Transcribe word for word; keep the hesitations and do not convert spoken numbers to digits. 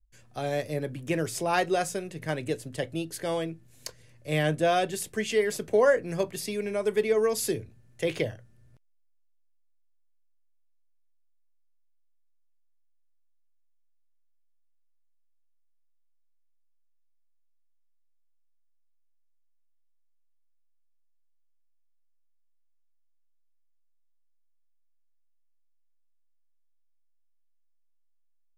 uh, and a beginner slide lesson to kind of get some techniques going. And uh, just appreciate your support and hope to see you in another video real soon. Take care.